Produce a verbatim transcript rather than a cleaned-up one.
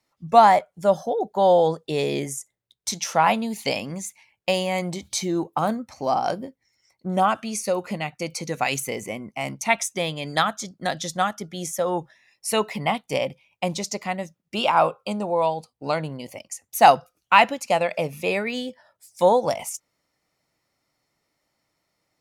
But the whole goal is to try new things and to unplug, not be so connected to devices and, and texting, and not to not just not to be so, so connected, and just to kind of be out in the world learning new things. So I put together a very full list